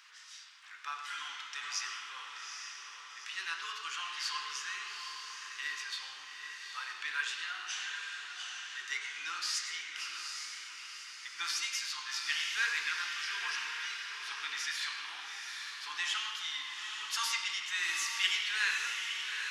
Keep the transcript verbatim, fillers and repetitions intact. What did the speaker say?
Le pape dit non, tout est miséricorde. Et puis il y en a d'autres gens qui sont visés, et ce sont pas les pélagiens, mais des gnostiques. Les gnostiques, ce sont des spirituels, et il y en a toujours aujourd'hui, vous en connaissez sûrement, ce sont des gens qui ont une sensibilité spirituelle